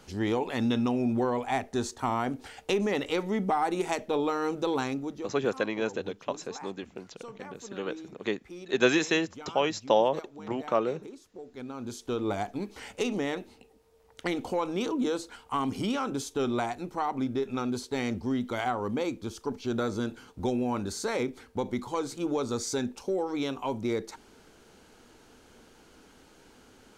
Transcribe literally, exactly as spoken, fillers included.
Israel and the known world at this time. Amen. Everybody had to learn the language. So she was telling us that the clouds has no difference. Right? Okay, the silhouettes. Okay, does it say toy store, blue color? They spoke and understood Latin. Amen. And Cornelius, um, he understood Latin, probably didn't understand Greek or Aramaic. The scripture doesn't go on to say, but because he was a centurion of their time,